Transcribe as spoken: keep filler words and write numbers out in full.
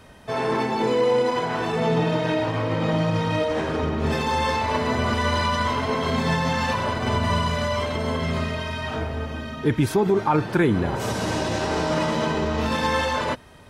Episodul al treilea.